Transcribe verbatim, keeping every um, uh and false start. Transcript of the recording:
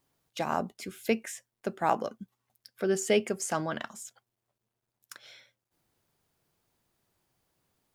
job to fix the problem for the sake of someone else.